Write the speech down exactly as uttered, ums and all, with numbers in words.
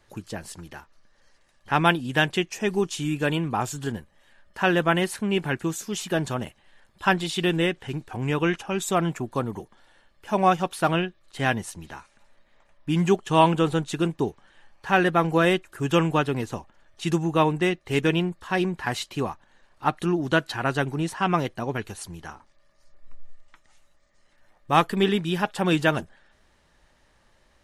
받고 있지 않습니다. 다만 이 단체 최고 지휘관인 마수드는 탈레반의 승리 발표 수시간 전에 판지시르 내 병력을 철수하는 조건으로 평화 협상을 제안했습니다. 민족저항전선 측은 또 탈레반과의 교전 과정에서 지도부 가운데 대변인 파임 다시티와 압둘 우닷 자라 장군이 사망했다고 밝혔습니다. 마크 밀리 미 합참의장은